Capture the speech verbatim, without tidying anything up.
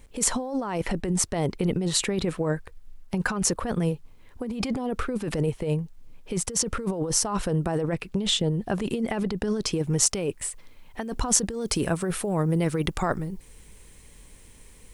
His whole life had been spent in administrative work, and consequently, when he did not approve of anything, his disapproval was softened by the recognition of the inevitability of mistakes and the possibility of reform in every department.